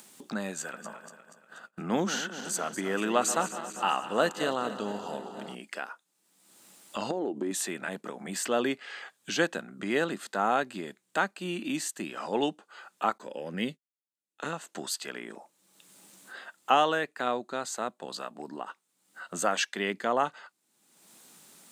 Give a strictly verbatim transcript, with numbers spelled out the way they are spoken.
zrno. Nuž zabielila sa a vletela do holubníka. Holuby si najprv mysleli, že ten biely vták je taký istý holub ako oni a vpustili ju. Ale Kavka sa pozabudla. Zaškriekala